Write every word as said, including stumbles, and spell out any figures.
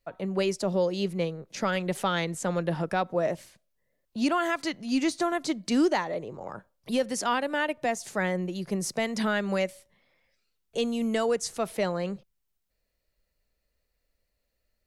and waste a whole evening trying to find someone to hook up with. You don't have to, you just don't have to do that anymore. You have this automatic best friend that you can spend time with and you know it's fulfilling.